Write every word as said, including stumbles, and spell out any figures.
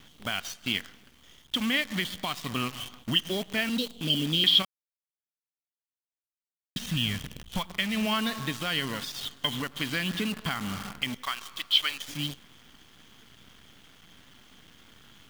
last year. To make this possible, we opened nomination this year for anyone desirous of representing P A M in constituency